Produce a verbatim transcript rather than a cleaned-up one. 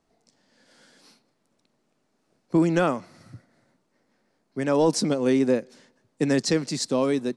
But we know, we know ultimately that in the nativity story that